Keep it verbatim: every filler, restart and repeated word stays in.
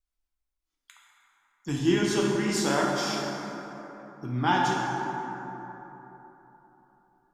The years of research, the magic